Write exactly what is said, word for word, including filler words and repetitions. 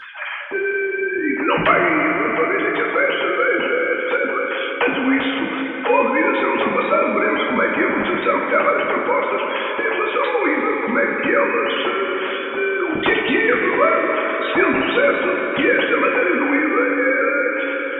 Não pague uma visita desta vez, sendo isso, pode vir a ser ultrapassado. Veremos como é que a votação, que há várias propostas em relação ao I V A, como é que elas, uh, o que é que é aprovado, sendo certo que esta matéria do I V A é